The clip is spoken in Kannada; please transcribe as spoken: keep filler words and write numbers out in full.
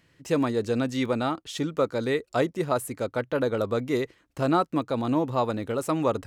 ವೈವಿಧ್ಯಮಯ ಜನಜೀವನ, ಶಿಲ್ಪಕಲೆ, ಐತಿಹಾಸಿಕ ಕಟ್ಟಡಗಳ ಬಗ್ಗೆ ಧನಾತ್ಮಕ ಮನೋಭಾವನೆಗಳ ಸಂವರ್ಧನೆ.